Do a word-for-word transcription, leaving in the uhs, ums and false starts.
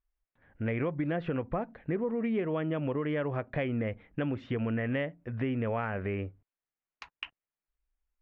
Nairobi National Park nĩruo rũriĩ rwa nyamũ rũrĩa rũhakaine na mũciĩ mũnene thĩinĩ wa thĩ.